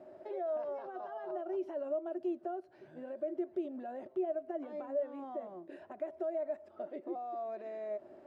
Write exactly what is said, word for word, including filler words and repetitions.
Se mataban de risa los dos Marquitos y de repente, pim, lo despiertan y el Ay, padre, no. ¿viste? Acá estoy, acá estoy. Pobre.